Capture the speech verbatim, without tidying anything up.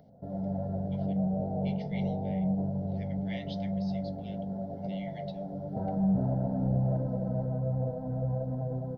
Each renal vein will have a branch that receives blood from the ureter.